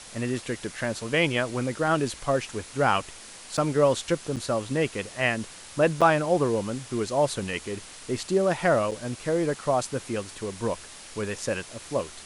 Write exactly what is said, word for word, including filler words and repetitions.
in the district of Transylvania, when the ground is parched with drought, some girls strip themselves naked and, led by an older woman, who is also naked, they steal a harrow and carry it across the fields to a brook, where they set it afloat.